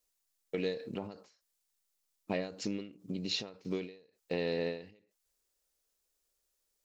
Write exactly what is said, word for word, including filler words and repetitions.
böyle rahat hayatımın gidişatı böyle e, hep